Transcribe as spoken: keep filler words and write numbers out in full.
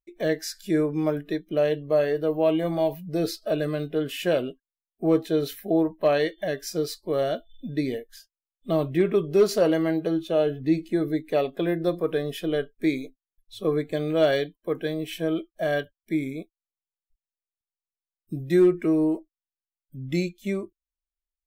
x cube multiplied by the volume of this elemental shell, which is four pi x square dx. Now, due to this elemental charge dq, we calculate the potential at P. So we can write potential at P due to dq